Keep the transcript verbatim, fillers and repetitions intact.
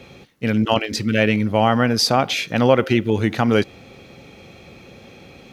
in a non-intimidating environment as such. And a lot of people who come to those